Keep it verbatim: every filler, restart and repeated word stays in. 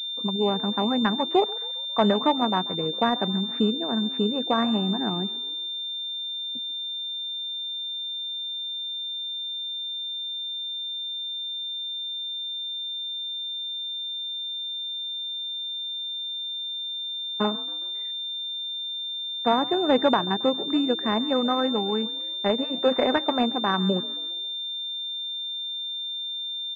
mặc dù là tháng sáu hơi nắng một chút. Còn nếu không mà bà phải để qua tầm tháng chín, nhưng mà tháng chín thì qua hè mất rồi. Ờ, có chứ, về cơ bản là tôi cũng đi được khá nhiều nơi rồi. Đấy thì tôi sẽ recommend cho bà một